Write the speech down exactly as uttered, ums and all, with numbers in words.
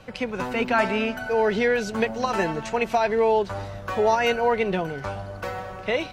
A kid with a fake I D. Or here's McLovin, the twenty-five-year-old Hawaiian organ donor. Okay?